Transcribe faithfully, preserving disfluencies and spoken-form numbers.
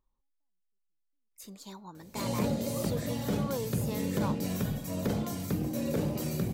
今天我们带来第四十一位先生。